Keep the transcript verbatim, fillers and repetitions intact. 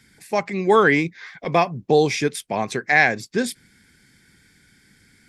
fucking worry about bullshit sponsor ads. This